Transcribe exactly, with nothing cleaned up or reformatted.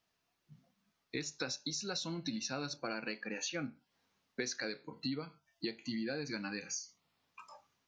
Estas islas son utilizadas para recreación, pesca deportiva y actividades ganaderas.